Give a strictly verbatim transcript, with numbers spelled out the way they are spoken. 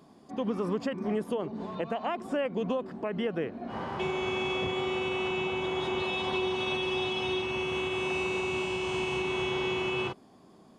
Чтобы зазвучать в унисон. Это акция «Гудок Победы».